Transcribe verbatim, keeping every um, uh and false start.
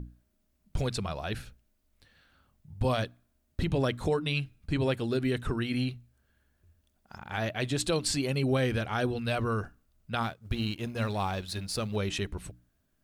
points of my life. But people like Courtney, people like Olivia Caridi, I, I just don't see any way that I will never not be in their lives in some way, shape, or form.